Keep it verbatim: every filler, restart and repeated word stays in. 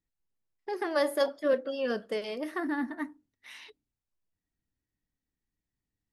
बस सब छोटे ही होते हैं।